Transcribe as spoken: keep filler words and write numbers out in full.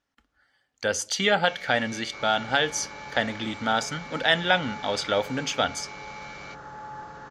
Das Tier hat keinen sichtbaren Hals, keine Gliedmaßen und einen langen, auslaufenden Schwanz.